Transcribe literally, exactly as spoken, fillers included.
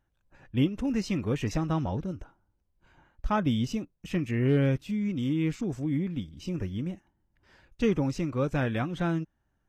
林冲的性格是相当矛盾的，他理性甚至拘泥束缚于理性的一面。这种性格在梁山